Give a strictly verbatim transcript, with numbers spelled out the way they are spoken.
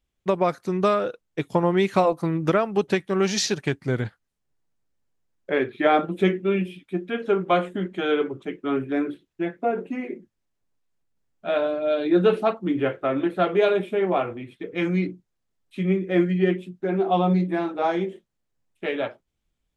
da baktığında ekonomiyi kalkındıran bu teknoloji şirketleri. Evet, yani bu teknoloji şirketleri tabii başka ülkelere bu teknolojilerini satacaklar ki e, ya da satmayacaklar. Mesela bir ara şey vardı işte Nvi- Çin'in Nvidia çiplerini alamayacağına dair şeyler.